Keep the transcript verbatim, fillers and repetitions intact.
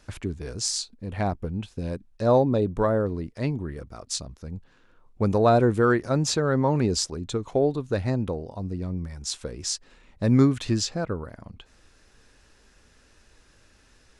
After this, it happened that Elle made Brierly angry about something, when the latter very unceremoniously took hold of the handle on the young man's face and moved his head around.